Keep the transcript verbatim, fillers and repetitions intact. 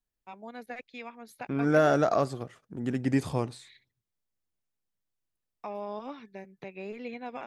منى زكي واحمد السقا لا كده. لا، اصغر من الجيل الجديد خالص. اه، ده انت جاي لي هنا بقى